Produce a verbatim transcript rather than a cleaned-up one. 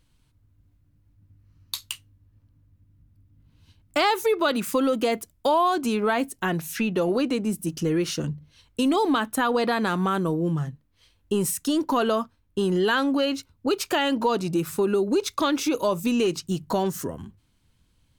Everybody follow get all the rights and freedom wey dey this declaration. E no matter whether na man or woman, in skin color, in language, which kind God you dey follow, which country or village e come from.